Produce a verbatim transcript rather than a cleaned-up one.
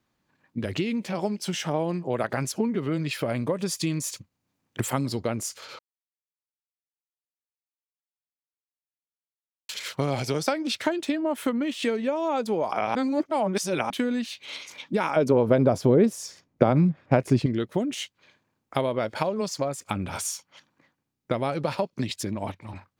in der Gegend herumzuschauen oder ganz ungewöhnlich für einen Gottesdienst. Wir fangen so ganz, also ist eigentlich kein Thema für mich. Ja, also, und ist natürlich, ja, also, wenn das so ist, dann herzlichen Glückwunsch. Aber bei Paulus war es anders. Da war überhaupt nichts in Ordnung.